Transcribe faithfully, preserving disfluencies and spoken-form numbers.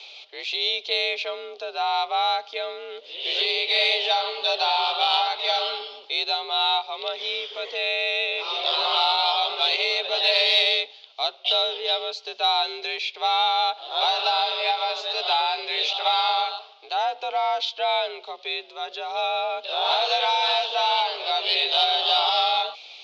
ऋषिकेशं तदा वाक्यं ऋषिकेशं तदा वाक्यं इदमाहमहीपते इदमाहमहीपते अत्तव्यवस्थितान् दृष्ट्वा अत्तव्यवस्थितान् दृष्ट्वा धृतराष्ट्रान् कपिध्वजः धृतराष्ट्रान् कपिध्वजः